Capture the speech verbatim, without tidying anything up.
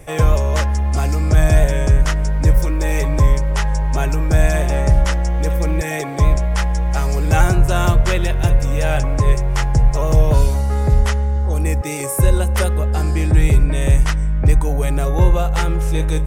Yo, malume, nifuneni, malume, nifuneni, angulanza kwele adiyane. Oh, unidisela tako ambilwine, niku wena woba amhleke